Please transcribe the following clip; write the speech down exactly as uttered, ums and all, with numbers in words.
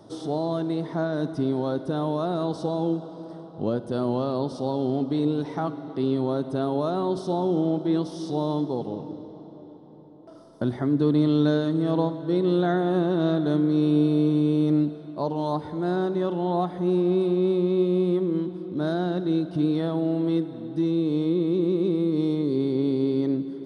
الصالحات وتواصوا وتواصوا بالحق وتواصوا بالصبر. الحمد لله رب العالمين الرحمن الرحيم مالك يوم الدين